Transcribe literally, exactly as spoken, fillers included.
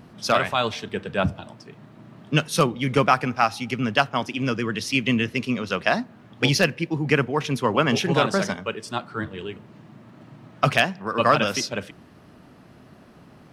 Sorry. Pedophiles should get the death penalty. No, so you'd go back in the past, you'd give them the death penalty even though they were deceived into thinking it was okay? But well, you said people who get abortions who are women well, shouldn't go to prison. Second, but it's not currently illegal. Okay, r regardless.